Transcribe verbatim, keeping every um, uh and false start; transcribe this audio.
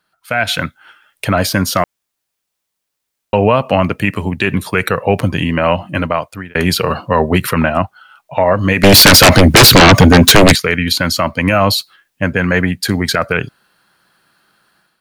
fashion. Can I send some follow up on the people who didn't click or open the email in about three days or, or a week from now? Or maybe you send something this month and then two weeks later you send something else. And then maybe two weeks after